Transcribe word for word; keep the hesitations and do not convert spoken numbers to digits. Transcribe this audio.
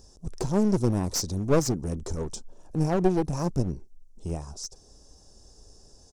"What kind of an accident was it, Redcoat, and how did it happen?" he asked.